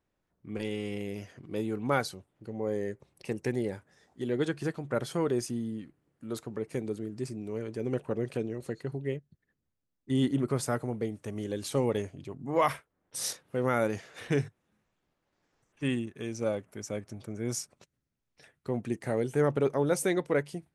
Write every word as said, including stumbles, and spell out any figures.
me, me dio un mazo como de que él tenía. Y luego yo quise comprar sobres y los compré que en dos mil diecinueve, ya no me acuerdo en qué año fue que jugué. Y, y me costaba como veinte mil el sobre. Y yo, ¡buah! Fue madre. Sí, exacto, exacto. Entonces, complicado el tema, pero aún las tengo por aquí.